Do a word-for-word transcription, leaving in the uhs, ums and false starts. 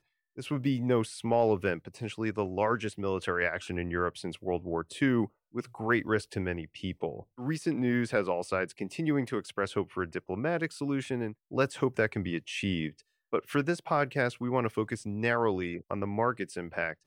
This would be no small event, potentially the largest military action in Europe since World War Two, with great risk to many people. Recent news has all sides continuing to express hope for a diplomatic solution, and let's hope that can be achieved. But for this podcast, we want to focus narrowly on the market's impact